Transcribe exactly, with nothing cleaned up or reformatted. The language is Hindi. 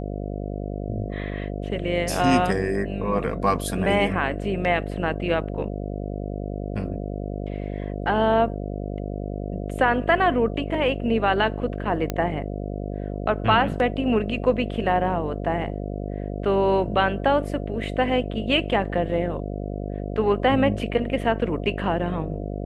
चलिए ठीक अ, है, एक और अब आप हम्म, मैं, सुनाइए। हाँ जी, मैं अब सुनाती हूँ आपको। हम्म। आ, सांताना रोटी का एक निवाला खुद खा लेता है और पास हम्म। बैठी मुर्गी को भी खिला रहा होता है। तो बांता उससे पूछता है कि ये क्या कर रहे हो। तो बोलता है, मैं हम्म। चिकन के साथ रोटी खा रहा हूँ।